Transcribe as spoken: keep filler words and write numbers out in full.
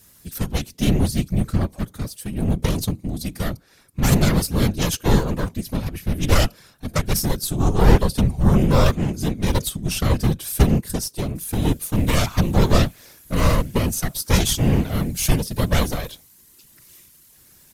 Musikfabrik, dem Musikliebhaber-Podcast für junge Bands und Musiker. Mein Name ist Leon Jeschke und auch diesmal habe ich mir wieder ein paar Gäste dazugeholt. Aus dem hohen Norden sind mir dazugeschaltet Finn, Christian, Philipp von der Hamburger äh, Band Substation. Ähm, schön, dass ihr dabei seid.